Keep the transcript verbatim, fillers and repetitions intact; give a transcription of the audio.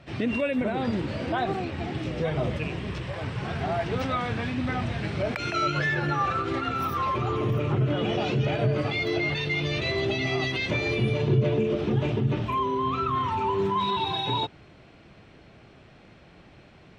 ನಿಂತ್ಕೊಳ್ಳಿ ಮೇಡಮ್.